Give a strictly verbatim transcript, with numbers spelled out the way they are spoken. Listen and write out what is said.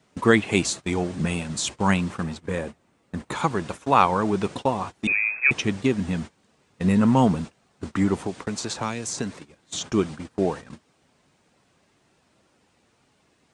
In great haste the old man sprang from his bed, and covered the flower with the cloth the witch had given him, and in a moment the beautiful Princess Hyacinthia stood before him.